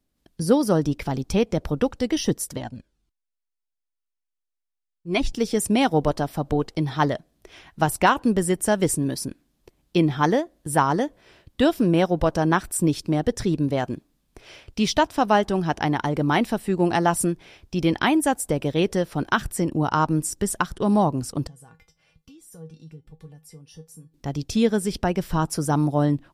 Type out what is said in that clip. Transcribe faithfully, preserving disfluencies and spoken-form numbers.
So soll die Qualität der Produkte geschützt werden. Nächtliches Mähroboterverbot in Halle. Was Gartenbesitzer wissen müssen. In Halle, Saale, dürfen Mähroboter nachts nicht mehr betrieben werden. Die Stadtverwaltung hat eine Allgemeinverfügung erlassen, die den Einsatz der Geräte von achtzehn Uhr abends bis acht Uhr morgens untersagt. Dies soll die Igelpopulation schützen, da die Tiere sich bei Gefahr zusammenrollen